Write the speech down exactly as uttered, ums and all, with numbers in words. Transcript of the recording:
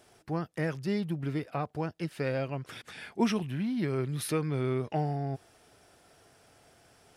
point r d w a point f r. Aujourd'hui, euh, nous sommes euh, en